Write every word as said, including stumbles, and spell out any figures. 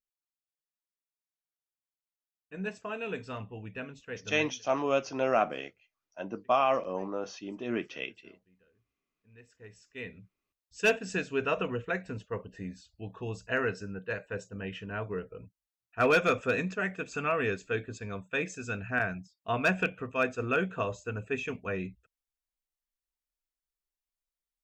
In this final example, we demonstrate the exchanged some words in Arabic, and the bar owner seemed irritated. In this case, skin. Surfaces with other reflectance properties will cause errors in the depth estimation algorithm. However, for interactive scenarios focusing on faces and hands, our method provides a low-cost and efficient way